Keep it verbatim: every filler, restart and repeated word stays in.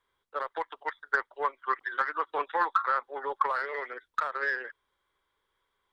raportul Curții de Conturi vis-a-vis de controlul care a avut loc la Euronext, care